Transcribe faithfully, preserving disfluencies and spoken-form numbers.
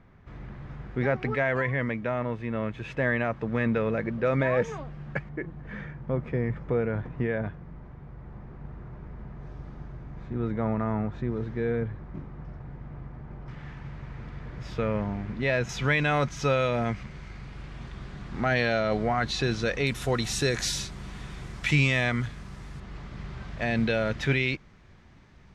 We got the guy right here at McDonald's, you know, just staring out the window like a dumbass. Okay, but uh, yeah. See what's going on, see what's good. So, yeah, it's right now it's, uh, my uh, watch says uh, eight forty-six p m And uh, today